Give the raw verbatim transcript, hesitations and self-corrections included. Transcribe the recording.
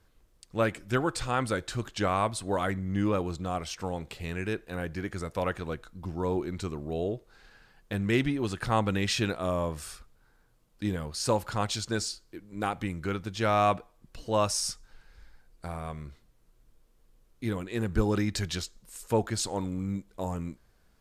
like there were times I took jobs where I knew I was not a strong candidate, and I did it because I thought I could like grow into the role. And maybe it was a combination of, you know, self-consciousness, not being good at the job, plus, um, you know, an inability to just focus on on